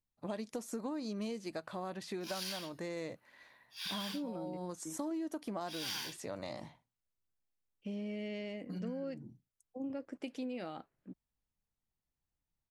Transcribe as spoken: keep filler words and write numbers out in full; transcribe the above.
割とすごいイメージが変わる集団なので、あそうなんのですね。そういう時もあるんですよね。へえ、うどう、ん。音楽的には